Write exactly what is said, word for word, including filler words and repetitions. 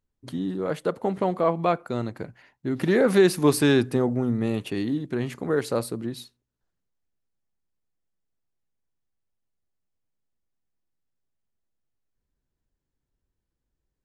Que eu acho que dá pra comprar um carro bacana, cara. Eu queria ver se você tem algum em mente aí pra gente conversar sobre isso.